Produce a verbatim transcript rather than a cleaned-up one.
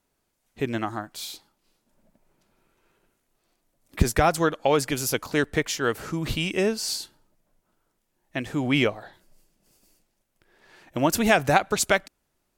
hidden in our hearts. Because God's word always gives us a clear picture of who he is and who we are. And once we have that perspective,